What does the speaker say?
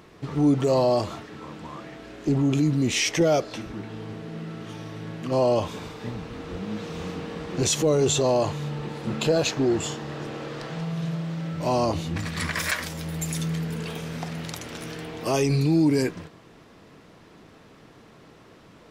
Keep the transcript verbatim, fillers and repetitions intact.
Would uh, it would leave me strapped uh, as far as uh, cash goes. Uh, I knew that